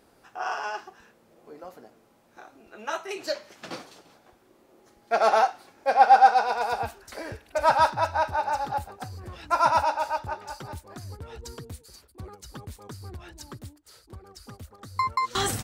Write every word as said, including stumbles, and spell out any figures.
What are you laughing at? Uh, nothing.